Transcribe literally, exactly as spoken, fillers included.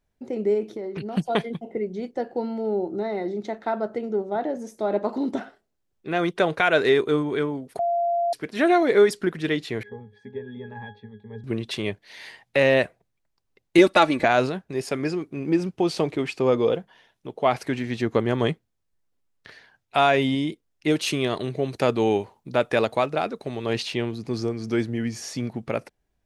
entender que não só a gente acredita, como, né, a gente acaba tendo várias histórias para contar. Não, então, cara, eu... eu, eu... Já já eu, eu explico direitinho. Deixa eu seguir ali a narrativa aqui mais bonitinha. É, eu tava em casa, nessa mesma, mesma posição que eu estou agora, no quarto que eu dividi com a minha mãe. Aí eu tinha um computador da tela quadrada, como nós tínhamos nos anos dois mil e cinco pra trás.